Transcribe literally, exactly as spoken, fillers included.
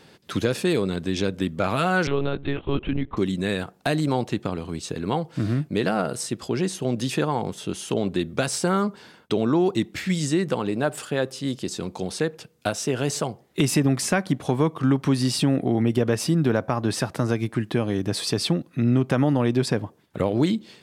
Tout à fait. On a déjà des barrages, on a des retenues collinaires alimentées par le ruissellement. Mmh. Mais là, ces projets sont différents. Ce sont des bassins dont l'eau est puisée dans les nappes phréatiques. Et c'est un concept assez récent. Et c'est donc ça qui provoque l'opposition aux méga-bassines de la part de certains agriculteurs et d'associations, notamment dans les Deux-Sèvres. Alors oui,